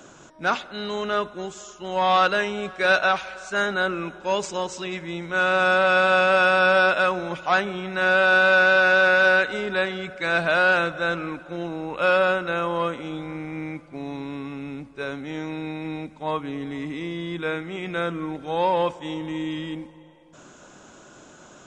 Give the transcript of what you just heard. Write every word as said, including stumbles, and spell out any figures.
نحن نقص عليك أحسن القصص بما أوحينا إليك هذا القرآن وإن كنت من قبله لمن الغافلين.